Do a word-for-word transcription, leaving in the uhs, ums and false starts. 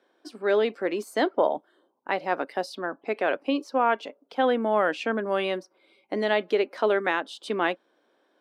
It's really pretty simple. I'd have a customer pick out a paint swatch, Kelly Moore or Sherman-Williams, and then I'd get it color matched to my